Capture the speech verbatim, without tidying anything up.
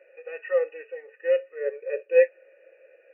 I try and do things good and, and big.